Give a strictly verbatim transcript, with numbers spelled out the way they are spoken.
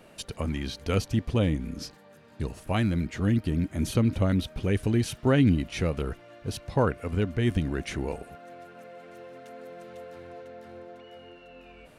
On these dusty plains, you'll find them drinking and sometimes playfully spraying each other as part of their bathing ritual.